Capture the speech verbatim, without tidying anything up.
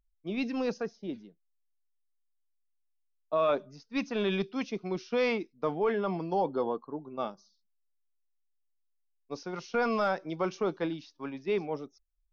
Невидимые соседи. Действительно, летучих мышей довольно много вокруг нас. Но совершенно небольшое количество людей может